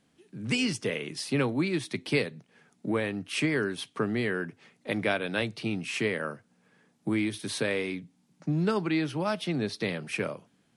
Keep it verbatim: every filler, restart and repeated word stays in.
these days, you know, we used to kid when Cheers premiered and got a nineteen share. We used to say, nobody is watching this damn show.